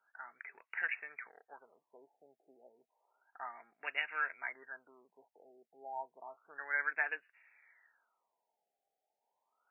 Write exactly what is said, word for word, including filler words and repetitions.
um, to a person, to an organization, to a um, whatever. It might even be just a blog that I've seen or whatever. That is